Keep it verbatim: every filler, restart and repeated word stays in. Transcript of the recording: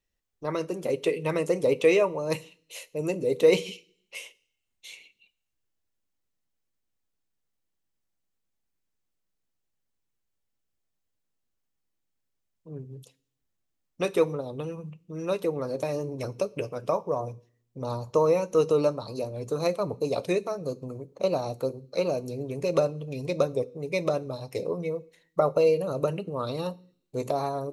Nó mang tính giải trí, nó mang tính giải trí ông ơi. Mang tính giải trí. Ừ. Nói chung là nó, nói chung là người ta nhận thức được là tốt rồi. Mà tôi á, tôi tôi lên mạng giờ này tôi thấy có một cái giả thuyết á, người, người, ấy là cần ấy là những những cái bên, những cái bên Việt, những cái bên mà kiểu như bao bê nó ở bên nước ngoài á, người ta